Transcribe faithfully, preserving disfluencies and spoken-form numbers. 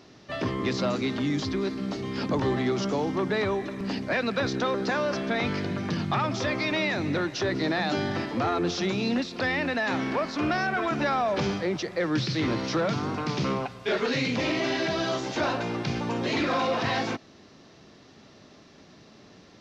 Guess I'll get used to it. A rodeo's called rodeo, and the best hotel is pink. I'm checking in, they're checking out. My machine is standing out. What's the matter with y'all? Ain't you ever seen a truck? Beverly Hills truck, the hero has